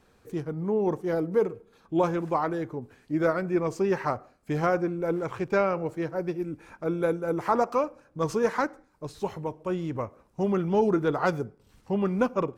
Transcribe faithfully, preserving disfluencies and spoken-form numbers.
فيها النور، فيها البر. الله يرضى عليكم إذا عندي نصيحة في هذا الختام وفي هذه الحلقة، نصيحة الصحبة الطيبة، هم المورد العذب، هم النهر